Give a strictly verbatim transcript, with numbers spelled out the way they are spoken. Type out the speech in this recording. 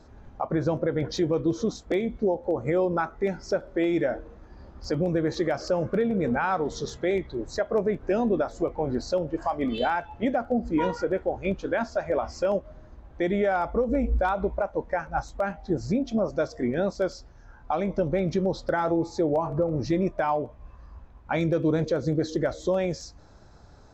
A prisão preventiva do suspeito ocorreu na terça-feira. Segundo a investigação preliminar, o suspeito, se aproveitando da sua condição de familiar e da confiança decorrente dessa relação, teria aproveitado para tocar nas partes íntimas das crianças, além também de mostrar o seu órgão genital. Ainda durante as investigações,